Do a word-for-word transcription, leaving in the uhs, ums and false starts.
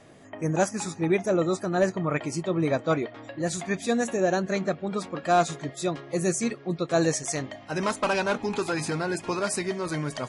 Tendrás que suscribirte a los dos canales como requisito obligatorio. Las suscripciones te darán treinta puntos por cada suscripción, es decir, un total de sesenta. Además, para ganar puntos adicionales podrás seguirnos en nuestra